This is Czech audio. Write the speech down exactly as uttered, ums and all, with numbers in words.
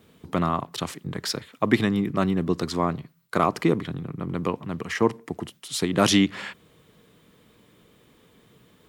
skupená třeba v indexech, abych na ní nebyl takzvaně krátký, abych na ní nebyl, nebyl short, pokud se jí daří